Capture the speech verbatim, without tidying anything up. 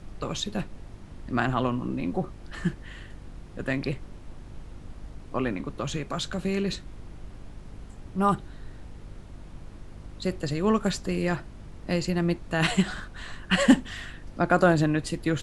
katsoa sitä. Ja mä en halunnut niinku jotenkin, oli niinku tosi paska fiilis. No, sitten se julkaistiin ja ei siinä mitään. Mä katsoin sen nyt sit just